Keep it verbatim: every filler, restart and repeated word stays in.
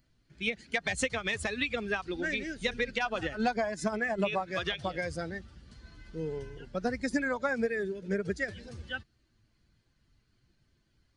क्या पैसे कम है, सैलरी कम है आप लोगों की, या फिर क्या वजह है? अल्लाह का एहसान है, अल्लाह पाक का एहसान है। तो पता नहीं किसने रोका है, मेरे मेरे बच्चे